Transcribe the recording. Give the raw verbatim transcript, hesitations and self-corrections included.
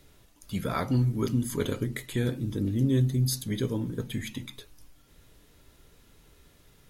Die Wagen wurden vor der Rückkehr in den Liniendienst wiederum ertüchtigt.